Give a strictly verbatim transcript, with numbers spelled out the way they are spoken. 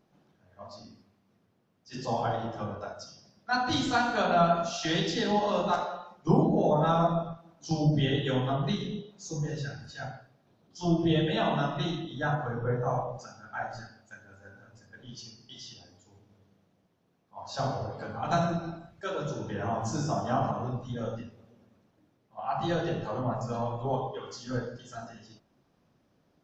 了解，去做爱伊特的代志。那第三个呢，学界或二代，如果呢组别有能力，顺便想一下，组别没有能力，一样回归到整个爱讲，整个人的整个一起一起来做，哦，效果会更好。但是各个组别哦，至少你要讨论第二点，哦，啊，第二点讨论完之后，如果有机会，第三点一起。